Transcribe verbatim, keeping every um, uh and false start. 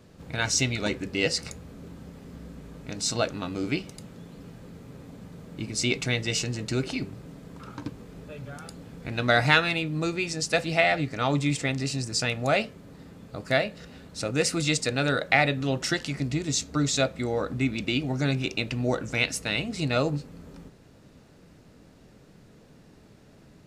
and I simulate the disc and select my movie, you can see it transitions into a cube. And no matter how many movies and stuff you have, you can always use transitions the same way. Okay, so this was just another added little trick you can do to spruce up your D V D. We're going to get into more advanced things, you know,